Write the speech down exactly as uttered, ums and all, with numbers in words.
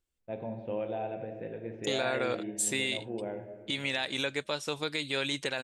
la consola, la P C, lo que sea, Claro, y me ponía a sí. jugar. Y mira, y lo que pasó fue que yo literalmente